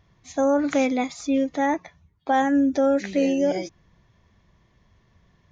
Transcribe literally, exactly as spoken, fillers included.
Sur de la ciudad, van dos ríos.